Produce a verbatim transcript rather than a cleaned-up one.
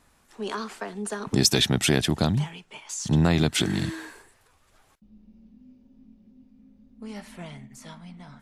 Jesteśmy przyjaciółkami? Najlepszymi.